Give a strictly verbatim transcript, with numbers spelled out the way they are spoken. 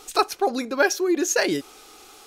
That's probably the best way to say it.